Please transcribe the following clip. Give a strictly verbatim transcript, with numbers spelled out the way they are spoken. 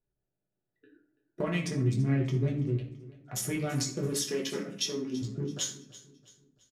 Bonington was married to Wendy, a freelance illustrator of children's books.